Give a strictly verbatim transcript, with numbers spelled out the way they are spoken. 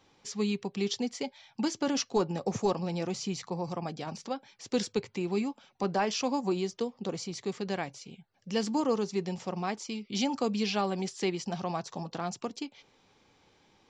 своїй поплічниці безперешкодне оформлення російського громадянства з перспективою подальшого виїзду до Російської Федерації. Для збору розвідінформації жінка об'їжджала місцевість на громадському транспорті